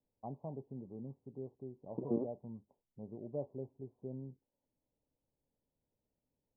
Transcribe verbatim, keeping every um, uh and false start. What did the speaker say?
Manchmal ein bisschen gewöhnungsbedürftig, auch wenn die halt so, mehr so oberflächlich sind.